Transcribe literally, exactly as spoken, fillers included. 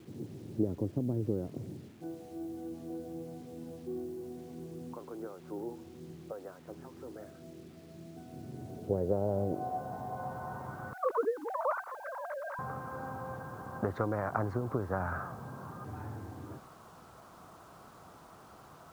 Nhà con sắp bay rồi ạ. Con có nhờ chú ở nhà chăm sóc cho mẹ. Ngoài ra, để cho mẹ ăn dưỡng tuổi già.